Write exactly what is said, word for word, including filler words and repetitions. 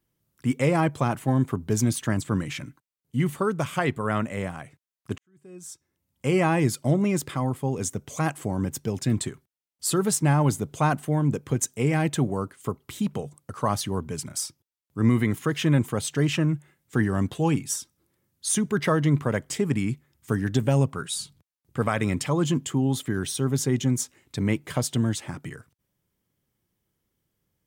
the A I platform for business transformation. You've heard the hype around A I. The truth is, A I is only as powerful as the platform it's built into. ServiceNow is the platform that puts A I to work for people across your business, removing friction and frustration for your employees, supercharging productivity for your developers, providing intelligent tools for your service agents to make customers happier.